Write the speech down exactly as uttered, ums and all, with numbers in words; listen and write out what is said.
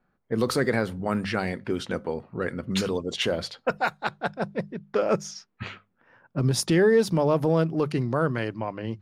It looks like it has one giant goose nipple right in the middle of its chest. It does. A mysterious, malevolent-looking mermaid mummy